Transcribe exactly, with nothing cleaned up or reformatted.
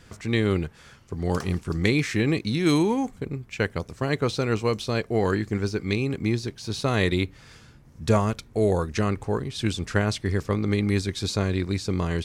Afternoon. For more information, you can check out the Franco Center's website, or you can visit Maine Music Society dot org. John Corey, Susan Trasker here from the Maine Music Society, Lisa Myers